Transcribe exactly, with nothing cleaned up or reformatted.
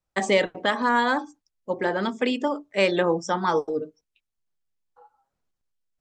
Hacer tajadas o plátanos fritos, eh, los usan maduros.